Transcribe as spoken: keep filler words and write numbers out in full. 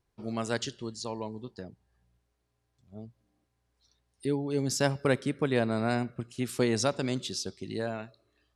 algumas atitudes ao longo do tempo. Eu, eu encerro por aqui, Poliana, né? Porque foi exatamente isso. Eu queria